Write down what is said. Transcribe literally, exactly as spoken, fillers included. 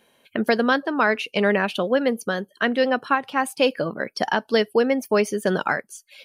And for the month of March, International Women's Month, I'm doing a podcast takeover to uplift women's voices in the arts.